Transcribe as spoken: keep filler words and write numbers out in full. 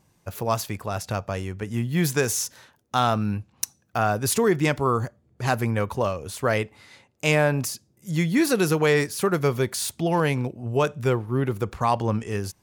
a philosophy class taught by you, but you use this, um, uh, the story of the emperor having no clothes, right? And you use it as a way sort of of exploring what the root of the problem is.